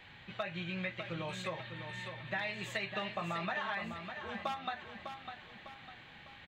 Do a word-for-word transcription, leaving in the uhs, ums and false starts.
pagiging metikuloso dahil isa itong pamamaraan upang mat